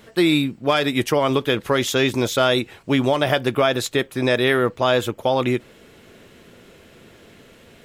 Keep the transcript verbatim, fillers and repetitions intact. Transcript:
The way that you try and look at a pre-season to say we want to have the greatest depth in that area of players of quality.